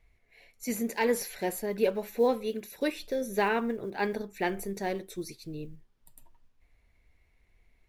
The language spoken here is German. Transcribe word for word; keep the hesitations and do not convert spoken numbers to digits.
Sie sind Allesfresser, die aber vorwiegend Früchte, Samen und andere Pflanzenteile zu sich nehmen.